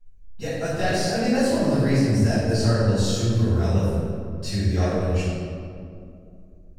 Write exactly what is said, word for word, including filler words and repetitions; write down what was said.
Yeah, but that's, I mean, that's one of the reasons that this article is super relevant to the auto industry.